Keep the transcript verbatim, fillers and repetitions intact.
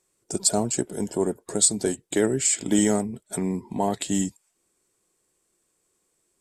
The township included present-day Gerrish, Leon, and Markey.